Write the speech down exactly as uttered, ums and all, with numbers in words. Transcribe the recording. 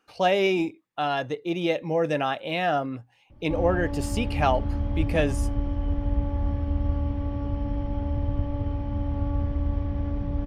play uh, the idiot more than I am in order to seek help, because